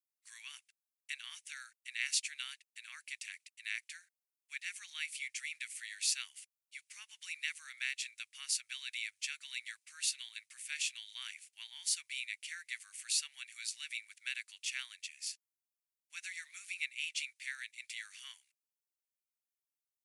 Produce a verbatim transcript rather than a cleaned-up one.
Grew up. An author, an astronaut, an architect, an actor? Whatever life you dreamed of for yourself, you probably never imagined the possibility of juggling your personal and professional life while also being a caregiver for someone who is living with medical challenges. Whether you're moving an aging parent into your home,